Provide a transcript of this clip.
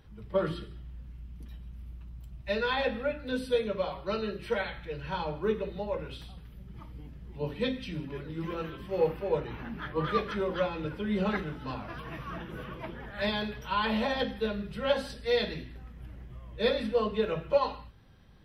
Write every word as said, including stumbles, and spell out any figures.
the person. And I had written this thing about running track and how rigor mortis will hit you when you run the four forty. Will get you around the three hundred mark. And I had them dress Eddie. Eddie's going to get a bump